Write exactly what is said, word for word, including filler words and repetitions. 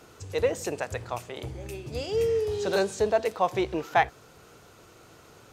It is synthetic coffee. Yay. So the synthetic coffee, in fact,